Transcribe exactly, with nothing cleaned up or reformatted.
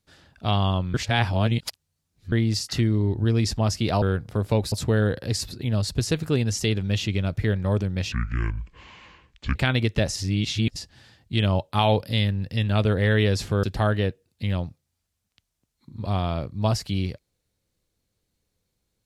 Um, freeze to release muskie elk for folks elsewhere, you know, specifically in the state of Michigan, up here in northern Michigan, to kind of get that species, you know, out in, in other areas for to target, you know, uh, muskie